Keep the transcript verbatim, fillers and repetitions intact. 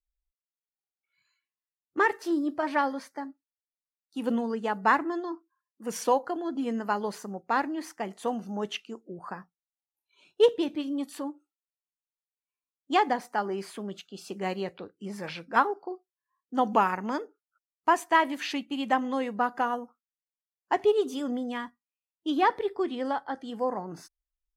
«Мартини, пожалуйста», – кивнула я бармену, высокому длинноволосому парню с кольцом в мочке уха. «И пепельницу». Я достала из сумочки сигарету и зажигалку, но бармен, поставивший передо мною бокал, опередил меня, и я прикурила от его ронс.